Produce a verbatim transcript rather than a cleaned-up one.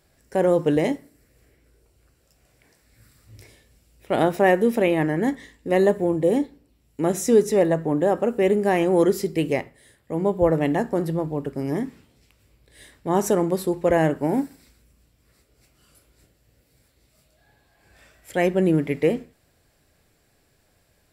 കറിവേപ്പില அது ஃப்ரை ஆனோன்னா வெள்ளைப்பூண்டு மசி வச்சு வெள்ளைப்பூண்டு அப்புறம் பெருங்காயம் ஒரு சிட்டிகை ரொம்ப போட வேண்டாம் கொஞ்சமாக போட்டுக்கோங்க வாசம் ரொம்ப சூப்பராக இருக்கும் ஃப்ரை பண்ணி விட்டுட்டு